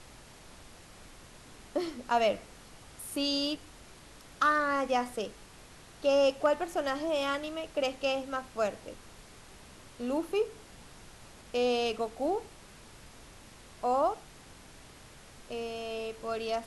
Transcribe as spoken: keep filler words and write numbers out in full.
A ver, sí. Ah, ya sé. ¿Qué, cuál personaje de anime crees que es más fuerte? ¿Luffy, eh, Goku o eh, podría